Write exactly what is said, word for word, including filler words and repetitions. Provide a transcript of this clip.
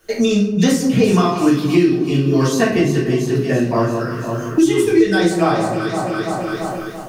I mean, this came up with you in your second debate with Ben Barker, who seems to be a nice guy.